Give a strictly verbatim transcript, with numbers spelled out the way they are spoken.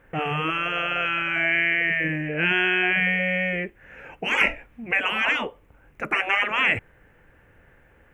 เอ้ยเอ้ยโอ้ยไม่รอแล้วจะแต่งงานไว้